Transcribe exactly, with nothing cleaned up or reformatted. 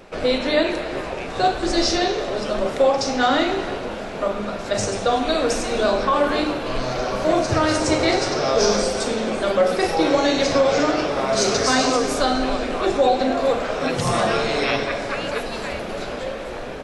Adrian. Third position was number forty-nine from Missus Donga with C L Harvey. Fourth prize ticket goes to number fifty-one in your programme, The Time of the Sun with Walden Court.